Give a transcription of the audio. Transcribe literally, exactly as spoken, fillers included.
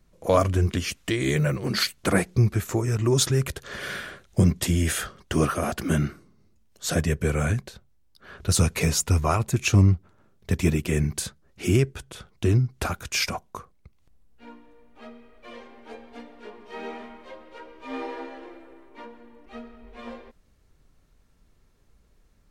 Ordentlich dehnen und strecken, bevor ihr loslegt, und tief durchatmen. Seid ihr bereit? Das Orchester wartet schon, der Dirigent hebt den Taktstock.